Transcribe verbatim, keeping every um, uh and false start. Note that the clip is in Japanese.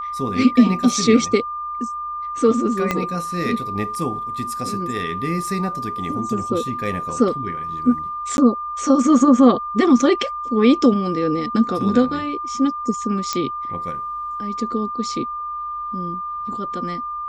そうだよ。一回寝かせるよね。一周して。そう一そうそう回寝そう。かせ、ちょっと熱を落ち着かせうん。て、冷静になった時にそう本当に欲そうそう。しいか否かをそう。問うよね、自分に。そう。そうそうそうそう。でもそれ結構いいと思うんだよね。なんか無駄そうだよね。買いしなくて済むし、わかる。愛着湧くし。うん。よかったね。